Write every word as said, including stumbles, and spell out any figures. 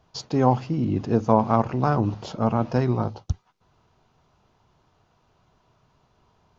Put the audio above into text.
Costio hyd iddo ar lawnt yr adeilad.